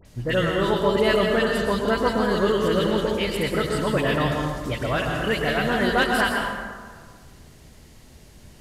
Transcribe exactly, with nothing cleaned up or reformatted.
Pero luego podría romper su contrato con el Borussia Dortmund este próximo verano y acabar recalando en el Barça.